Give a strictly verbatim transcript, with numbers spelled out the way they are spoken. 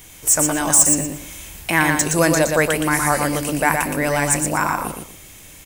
someone else, and, and who ended up breaking my heart and looking back and realizing, wow,